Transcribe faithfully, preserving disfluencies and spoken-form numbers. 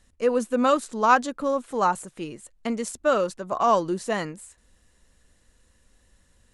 It was the most logical of philosophies, and disposed of all loose ends.